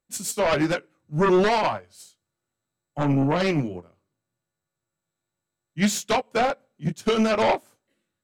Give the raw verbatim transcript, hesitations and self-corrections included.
society that relies on rainwater. You stop that, you turn that off,